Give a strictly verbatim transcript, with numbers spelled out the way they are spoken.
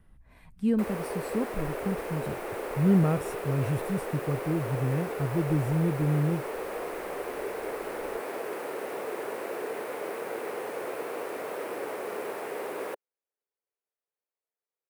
Guillaume Cabissoso pour le compte rendu. Mi-mars, la justice équato-guinéenne avait désigné Dominique